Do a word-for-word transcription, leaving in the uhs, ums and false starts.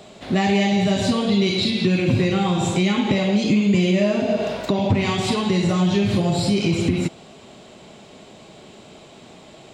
La réalisation d'une étude de référence ayant permis une meilleure compréhension des enjeux fonciers et spécifiques